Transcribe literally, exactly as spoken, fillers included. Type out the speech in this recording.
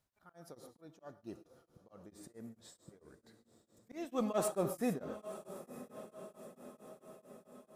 kinds of spiritual gifts, but the same Spirit. These we must consider.